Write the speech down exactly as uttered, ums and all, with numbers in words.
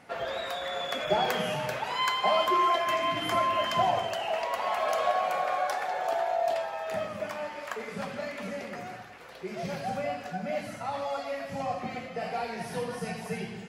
Guys, are you ready to fight the shot? This guy is amazing. He just went Miss Hawaii to a beat. That guy is so sexy.